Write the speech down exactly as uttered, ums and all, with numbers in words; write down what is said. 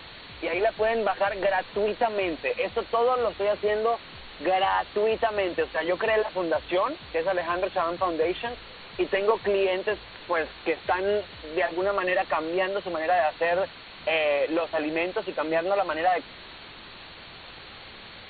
y ahí la pueden bajar gratuitamente. Eso todo lo estoy haciendo gratuitamente. O sea, yo creé la fundación, que es Alejandro Chaván Foundation, y tengo clientes pues que están de alguna manera cambiando su manera de hacer eh, los alimentos y cambiando la manera de